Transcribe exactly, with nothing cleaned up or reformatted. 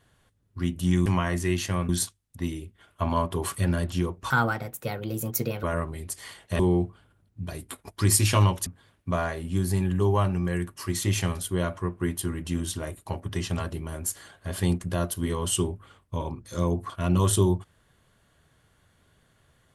reduce optimization, the amount of energy or power that they are releasing to the environment. And so, like precision optimization, by using lower numeric precisions where appropriate to reduce like computational demands. I think that will also um, help, and also